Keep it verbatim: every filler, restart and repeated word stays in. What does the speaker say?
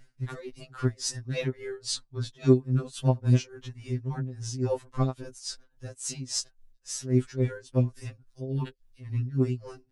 The great increase in later years was due in no small measure to the inordinate zeal for profits that seized slave traders both in Old and in New England.